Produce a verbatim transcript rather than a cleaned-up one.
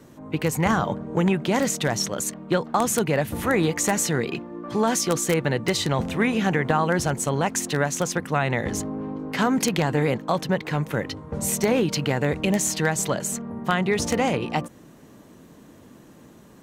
Because now, when you get a Stressless, you'll also get a free accessory. Plus, you'll save an additional three hundred dollars on select Stressless recliners. Come together in ultimate comfort. Stay together in a Stressless. Find yours today at